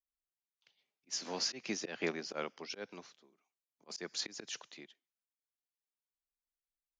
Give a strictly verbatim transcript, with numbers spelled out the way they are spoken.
E se você quiser realizar o projeto no futuro, você precisa discutir.